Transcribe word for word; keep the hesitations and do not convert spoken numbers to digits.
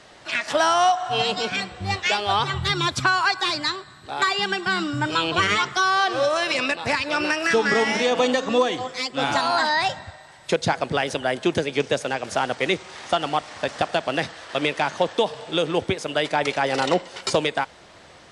à khlo chẳng hả em mà cho ai tay nắng đây em mình mình bằng quá con ơi vì mình phải nhom năng năng chùm rùm ria với nước mùi chốt chạc cầm play sầm đầy chút thời gian từ sân cầm sàn ở bênนี้สนามมอดจับแต่ปนเนี่ยเรามีการโคตรตัวเลือดลูกเปียสำได้กายวิกายานานุโซเมตา